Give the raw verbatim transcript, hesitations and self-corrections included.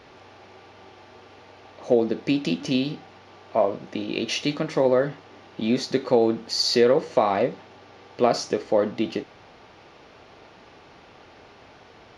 hold the P T T of the H D controller, use the code zero five plus the four digit